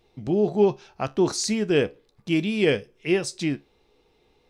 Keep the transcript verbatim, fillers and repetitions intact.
Burgo, a torcida queria este